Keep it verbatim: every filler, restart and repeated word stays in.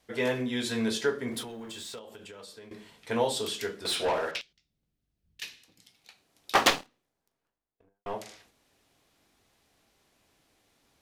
Again, using the stripping tool, which is self-adjusting, you can also strip this wire. Now,